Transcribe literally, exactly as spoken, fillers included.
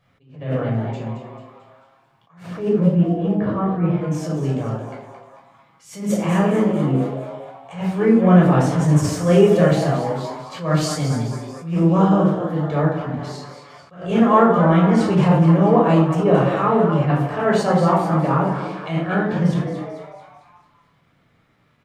we could ever imagine. Our fate would be incomprehensibly dark. Since Adam and Eve, every one of us has enslaved ourselves to our sin. We love the darkness. But in our blindness, we have no idea how we have cut ourselves off from God and earned His